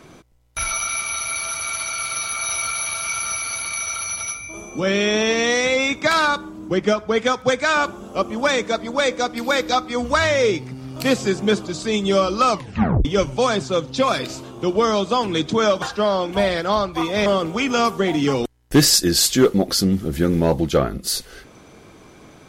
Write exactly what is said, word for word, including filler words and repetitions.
Wake up! Wake up, wake up, wake up! Up you wake, up you wake, up you wake, up you wake! This is Mister Senior Love, your voice of choice, the world's only twelve strong man on the air on We Love Radio. This is Stuart Moxham of Young Marble Giants.